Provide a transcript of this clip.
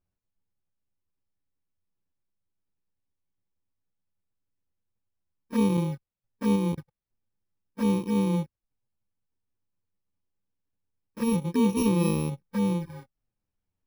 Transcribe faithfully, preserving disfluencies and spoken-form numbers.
嗯嗯嗯嗯嗯嗯嗯。